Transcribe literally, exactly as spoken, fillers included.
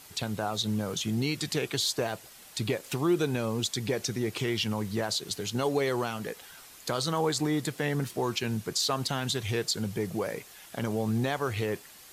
ten thousand no's. You need to take a step to get through the no's to get to the occasional yeses. There's no way around it. Doesn't always lead to fame and fortune, but sometimes it hits in a big way. And it will never hit